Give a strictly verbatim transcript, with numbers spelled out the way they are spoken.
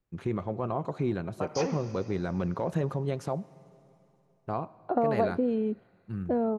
khi mà không có nó có khi là nó sẽ tốt hơn, bởi vì là mình có thêm không gian sống đó. Cái Ờ, này vậy là thì ừm, ờ,